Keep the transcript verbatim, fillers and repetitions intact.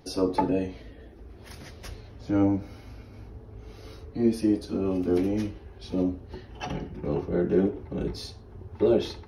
So today, so you see it's a little dirty, so without further ado, let's blush.